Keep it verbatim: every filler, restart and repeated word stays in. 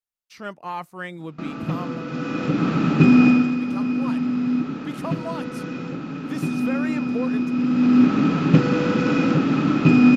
shrimp offering would become become what? Become what? This is very important.